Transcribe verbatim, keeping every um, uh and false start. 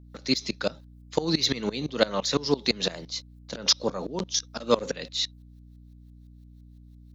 artística fou disminuint durant els seus últims anys, transcorreguts a Dordrecht.